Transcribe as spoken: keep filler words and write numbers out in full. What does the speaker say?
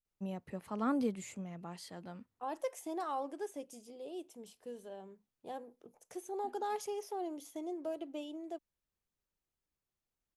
mi yapıyor falan diye düşünmeye başladım. Artık seni algıda seçiciliğe itmiş kızım. Ya kız sana o kadar şey söylemiş. Senin böyle beyninde